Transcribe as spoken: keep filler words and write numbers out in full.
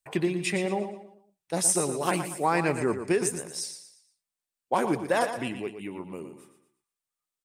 marketing channel. That's the lifeline of your business. Why would that be what you remove?